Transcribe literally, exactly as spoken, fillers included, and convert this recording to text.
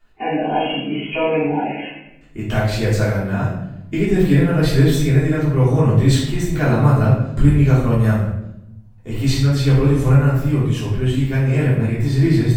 and that I should be strong in life. Η Τάξια Τσαγανά είχε την ευκαιρία να ταξιδέψει στη γενέθλια των προγόνων της και στην Καλαμάτα πριν λίγα χρόνια. Εκεί συνάντησε για πρώτη φορά έναν θείο της, ο οποίος είχε κάνει έρευνα για τις ρίζες